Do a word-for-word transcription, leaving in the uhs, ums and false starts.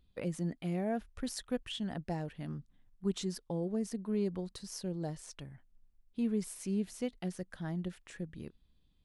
There is an air of prescription about him which is always agreeable to Sir Leicester. He receives it as a kind of tribute.